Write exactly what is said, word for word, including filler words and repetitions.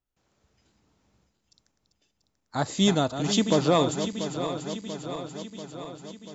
афина отключи пожалуйста